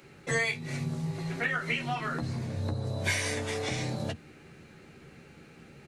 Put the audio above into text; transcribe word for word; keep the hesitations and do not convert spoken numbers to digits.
Great. Your favorite meat lovers.